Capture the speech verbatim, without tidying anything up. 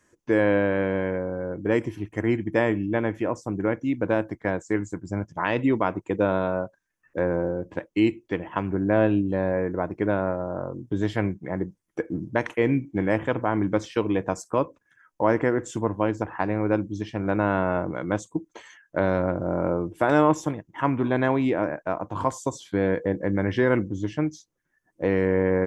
آه، بدايتي في الكارير بتاعي اللي انا فيه اصلا دلوقتي، بدات كسيلز ريبريزنتيف عادي، وبعد كده آه، اترقيت الحمد لله، اللي بعد كده بوزيشن يعني باك اند من الاخر، بعمل بس شغل تاسكات. وبعد كده بقيت سوبرفايزر حاليا، وده البوزيشن اللي انا ماسكه. آه، فانا اصلا يعني الحمد لله ناوي اتخصص في المانجيرال بوزيشنز.